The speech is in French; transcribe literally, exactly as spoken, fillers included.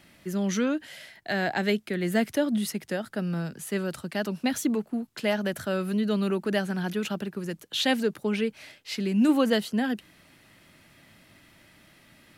des enjeux euh, avec les acteurs du secteur, comme euh, c'est votre cas. Donc merci beaucoup Claire d'être euh, venue dans nos locaux d'Airzen Radio. Je rappelle que vous êtes chef de projet chez les Nouveaux Affineurs. Et puis